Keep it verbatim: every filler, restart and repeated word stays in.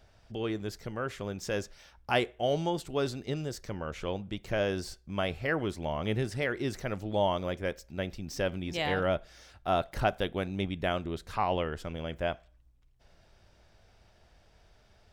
boy in this commercial and says, I almost wasn't in this commercial because my hair was long, and his hair is kind of long, like that nineteen seventies yeah. era uh, cut that went maybe down to his collar or something like that.